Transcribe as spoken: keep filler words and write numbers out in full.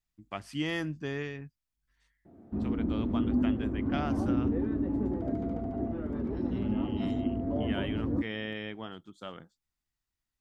impacientes, sobre todo cuando están desde casa. Y, y hay unos que, bueno, tú sabes,